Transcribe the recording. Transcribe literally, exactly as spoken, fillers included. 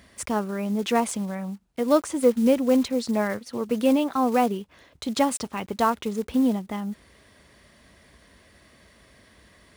Discovery in the dressing room. It looks as if Midwinter's nerves were beginning already to justify the doctor's opinion of them.